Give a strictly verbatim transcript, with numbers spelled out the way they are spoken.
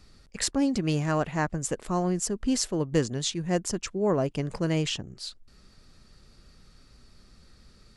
Explain to me how it happens that following so peaceful a business you had such warlike inclinations.